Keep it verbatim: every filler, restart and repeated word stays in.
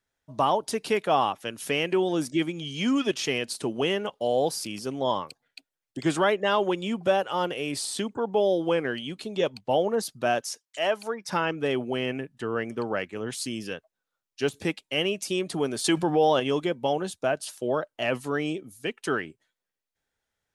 About to kick off, and FanDuel is giving you the chance to win all season long. Because right now, when you bet on a Super Bowl winner, you can get bonus bets every time they win during the regular season. Just pick any team to win the Super Bowl, and you'll get bonus bets for every victory.